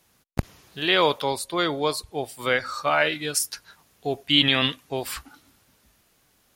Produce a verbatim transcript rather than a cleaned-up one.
Leo Tolstoy was of the highest opinion of